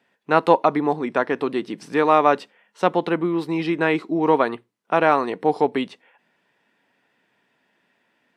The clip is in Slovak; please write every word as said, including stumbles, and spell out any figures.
Na to, aby mohli takéto deti vzdelávať, sa potrebujú znížiť na ich úroveň a reálne pochopiť,